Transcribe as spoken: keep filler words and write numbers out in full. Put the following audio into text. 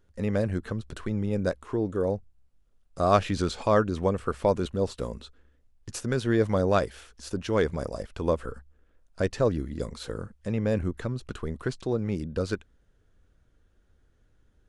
Any man who comes between me and that cruel girl, ah, she's as hard as one of her father's millstones. It's the misery of my life, it's the joy of my life, to love her. I tell you, young sir, any man who comes between Crystal and me does it